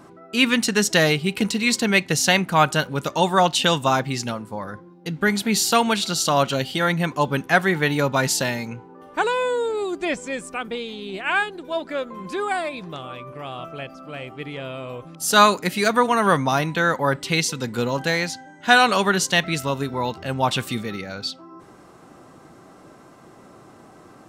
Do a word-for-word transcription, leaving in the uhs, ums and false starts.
Even to this day, he continues to make the same content with the overall chill vibe he's known for. It brings me so much nostalgia hearing him open every video by saying, "Hello, this is Stampy, and welcome to a Minecraft Let's Play video." So, if you ever want a reminder or a taste of the good old days, head on over to Stampy's lovely world and watch a few videos.